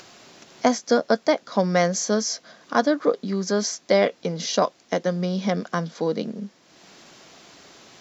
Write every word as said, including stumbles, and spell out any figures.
as the attack commences other road users stared in shock at the mayhem unfolding